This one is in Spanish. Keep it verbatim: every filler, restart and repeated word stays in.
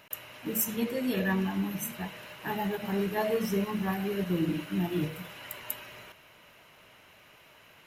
El siguiente diagrama muestra a las localidades en un radio de de Marietta.